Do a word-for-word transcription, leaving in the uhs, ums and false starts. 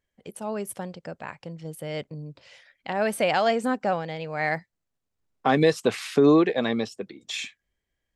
It's always fun to go back and visit. And I always say L A is not going anywhere. I miss the food and I miss the beach.